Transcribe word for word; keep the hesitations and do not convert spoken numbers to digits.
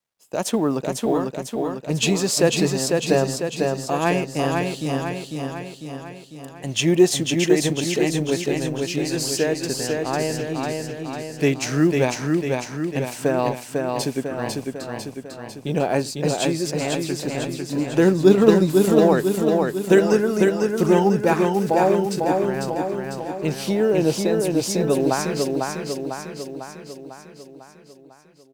That's who we're looking That's for. Who we're That's who we're looking and Jesus said to them, them, I am He. And Judas, who betrayed him, betrayed him with him. And Jesus said to them, I am He. They drew back and fell to the ground. You know, as Jesus answered to them, they're literally floored. They're literally thrown back, fallen to the ground. And here, in a sense, we see the last.